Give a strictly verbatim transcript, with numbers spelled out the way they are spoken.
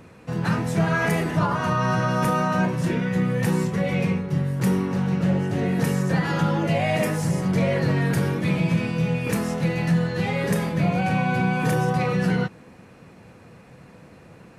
I'm trying hard to escape, but this town is killing me, it's killing me, it's killing me.